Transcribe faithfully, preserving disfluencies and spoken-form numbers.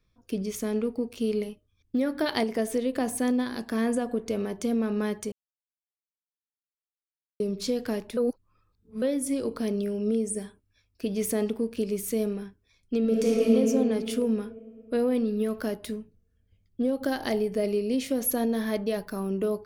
kijisanduku kile. Nyoka alikasirika sana, akaanza kutematema mate. Nilimcheka tu, "Huwezi ukaniumiza," kijisanduku kilisema. "Nimetengenezwa na chuma, wewe ni nyoka tu." Nyoka alidhalilishwa sana hadi akaondoka.